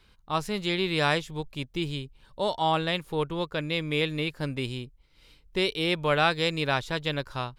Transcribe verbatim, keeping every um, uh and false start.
असें जेह्ड़ी रिहायश बुक कीती ही ओह् ऑनलाइन फोटुएं कन्नै मेल नेईं खंदी ही ते एह् बड़ा गै निराशाजनक हा।